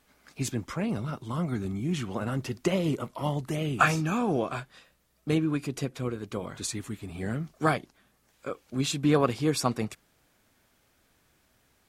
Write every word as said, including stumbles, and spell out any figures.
He's been praying a lot longer than usual, and on today of all days. I know. Uh, maybe we could tiptoe to the door. To see if we can hear him? Right. Uh, we should be able to hear something. Th-